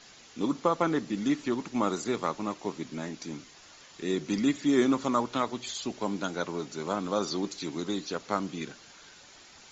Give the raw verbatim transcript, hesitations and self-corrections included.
nokuti papa ne belief yokuti kuma reserve hakuna covid nineteen. E, belief iyo inofana kutanga kuchisukwa mundangariro dzevanhu vazive kuti chirwere chapambira.